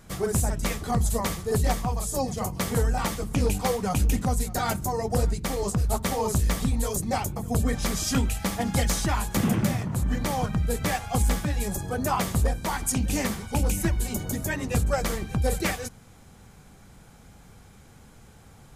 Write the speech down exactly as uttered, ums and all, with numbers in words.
where this idea comes from. The death of a soldier, we're allowed to feel colder, because he died for a worthy cause, a cause he knows not, but for which you shoot and get shot. And then we mourn the death of civilians, but not their fighting kin, who were simply defending their brethren. The death is